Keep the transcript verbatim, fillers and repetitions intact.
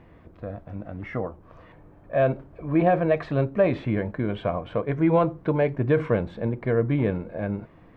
and, and the shore. And we have an excellent place here in Curaçao. So if we want to make the difference in the Caribbean and